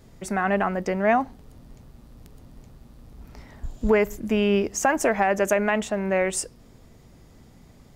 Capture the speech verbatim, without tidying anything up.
It's mounted on the D I N rail. With the sensor heads, as I mentioned, there's